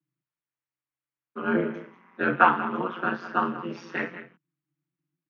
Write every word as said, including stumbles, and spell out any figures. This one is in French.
Rue de Barneau, soixante-dix-sept